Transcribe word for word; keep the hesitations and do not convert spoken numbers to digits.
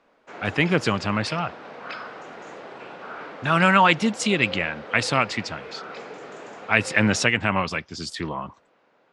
I think that's the only time I saw it. No, no, no. I did see it again. I saw it two times. I and the second time I was like, this is too long.